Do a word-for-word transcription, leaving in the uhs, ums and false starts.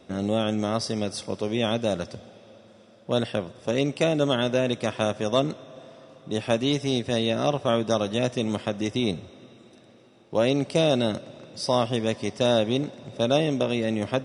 أنواع المعاصي ما تسقط به عدالته والحفظ. فإن كان مع ذلك حافظا لحديثه فهي أرفع درجات المحدثين. وإن كان صاحب كتاب فلا ينبغي أن يحدث